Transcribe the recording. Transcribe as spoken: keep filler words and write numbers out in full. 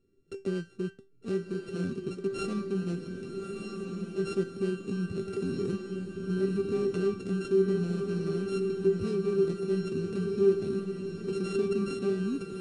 There's this every time it's something like it's a great impact on you. When you go out and through the night and light, you pay a little attention, you can hear them. It's a second sound.